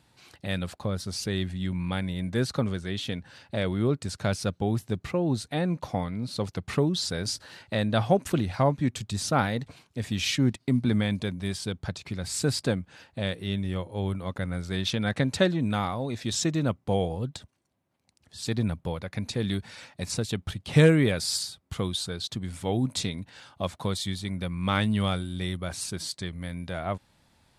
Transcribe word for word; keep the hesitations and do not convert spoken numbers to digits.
and, of course, save you money. In this conversation, uh, we will discuss uh, both the pros and cons of the process and uh, hopefully help you to decide if you should implement uh, this uh, particular system uh, in your own organization. I can tell you now, if you sit in a board, sit in a board, I can tell you it's such a precarious process to be voting, of course, using the manual labor system. And uh, I've